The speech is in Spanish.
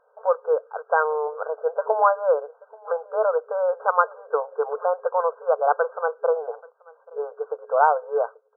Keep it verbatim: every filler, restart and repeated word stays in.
porque tan reciente como ayer me entero de este chamaquito que mucha gente conocía, que era personal trainer, eh, que se quitó la vida.